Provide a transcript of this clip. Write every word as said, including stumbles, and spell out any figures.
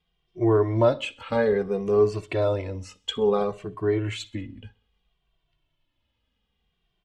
were much higher than those of galleons to allow for greater speed.